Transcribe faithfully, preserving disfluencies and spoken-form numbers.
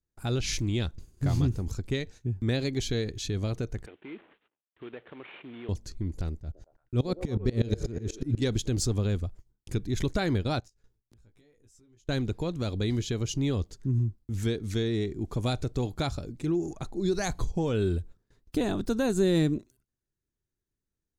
על השנייה כמה אתה מחכה, מהרגע שהעברת את הכרטיס, אתה יודע כמה שניות המתנת. לא רק בערך, הגיע ב-שתים עשרה ורבע. יש לו טיימר, רץ. מחכה עשרים ושתיים דקות ו-ארבעים ושבע שניות. והוא קבע את התור ככה. כאילו, הוא יודע הכל. כן, אבל אתה יודע, זה...